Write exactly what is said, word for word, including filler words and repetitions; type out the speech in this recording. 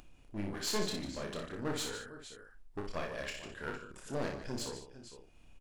"We were sent to you by Doctor Mercer," replied Ashton-Kirk with flying pencil.